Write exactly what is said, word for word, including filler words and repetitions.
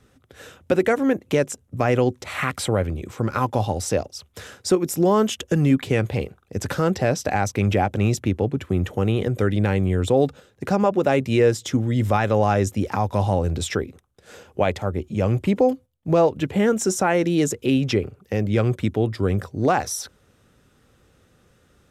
But the government gets vital tax revenue from alcohol sales. So it's launched a new campaign. It's a contest asking Japanese people between twenty and thirty-nine years old to come up with ideas to revitalize the alcohol industry. Why target young people? Well, Japan's society is aging, and young people drink less.